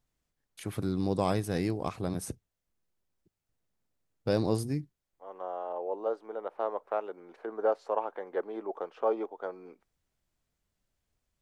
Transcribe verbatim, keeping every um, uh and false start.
شوف الموضة عايزة ايه واحلى مسا. فاهم قصدي؟ انا والله يا زميلي انا فاهمك فعلا ان الفيلم ده الصراحه كان جميل وكان شيق وكان